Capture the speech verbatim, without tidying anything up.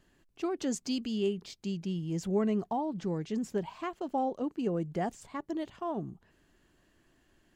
Georgia's D B H D D is warning all Georgians that half of all opioid deaths happen at home.